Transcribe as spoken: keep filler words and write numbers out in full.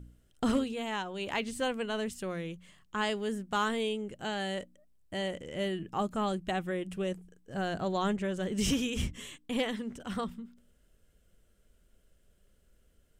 Oh, yeah. Wait, I just thought of another story. I was buying uh, a, an alcoholic beverage with uh, Alondra's I D, and um,